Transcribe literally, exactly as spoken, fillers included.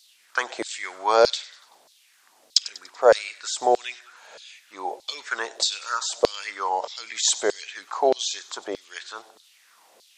Thank you for your word. And we pray this morning you'll open it to us by your Holy Spirit who caused it to be written.